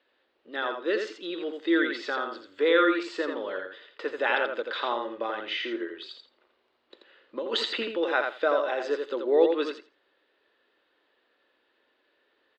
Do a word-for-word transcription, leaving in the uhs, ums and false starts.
Now, this evil theory sounds very similar to that of the Columbine shooters. Most people have felt as if the world was